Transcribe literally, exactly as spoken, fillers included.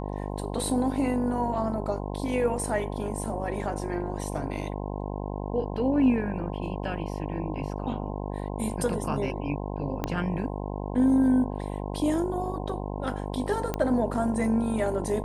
ちょっとその辺の、あの楽器を最近触り始めましたね。お、どういうの弾いたりするんですか？あ、えっととかでですね、言うと、ジャンルうーん、ピアノと、あ、ギターだったらもう完全にあの J